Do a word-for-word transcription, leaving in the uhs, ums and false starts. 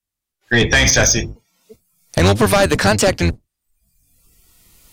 Great, thanks, Jesse. And we'll provide the contact information